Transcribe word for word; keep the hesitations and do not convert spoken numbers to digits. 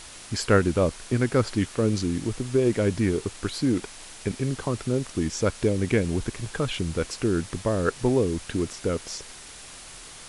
He started up in a gusty frenzy with a vague idea of pursuit, and incontinently sat down again with a concussion that stirred the bar below to its depths.